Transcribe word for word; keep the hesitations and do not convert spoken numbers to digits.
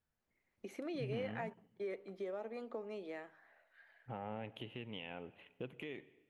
Y sí me llegué a Ujú. lle- llevar bien con ella. Ah, qué genial. Fíjate que